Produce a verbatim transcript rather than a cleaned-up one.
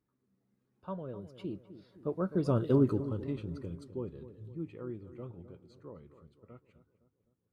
Palm oil is cheap, but workers on illegal plantations get exploited, and huge areas of jungle get destroyed for its production.